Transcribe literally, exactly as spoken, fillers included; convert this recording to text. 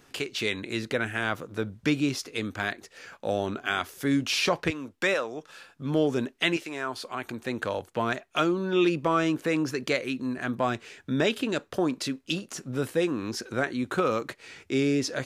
kitchen is going to have the biggest impact on our food shopping bill, more than anything else I can think of, by only buying things that get eaten and by making a point to eat the things that you cook is a